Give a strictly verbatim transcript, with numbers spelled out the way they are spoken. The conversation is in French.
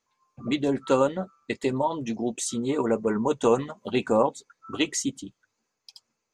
Middleton était membre du groupe signé au label Motown Records, Brick City.